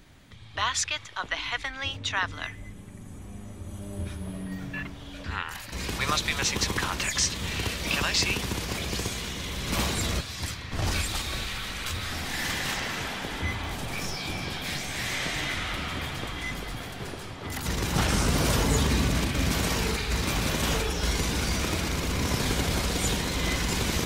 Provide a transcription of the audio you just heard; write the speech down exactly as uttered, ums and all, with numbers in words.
Basket of the Heavenly Traveler. Hmm. We must be missing some context. Can I see?